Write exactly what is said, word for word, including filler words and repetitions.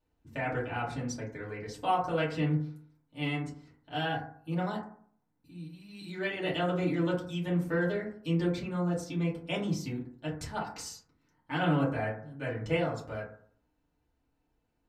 fabric options like their latest fall collection. And uh, you know what? You ready to elevate your look even further? Indochino lets you make any suit a tux. I don't know what that, that entails, but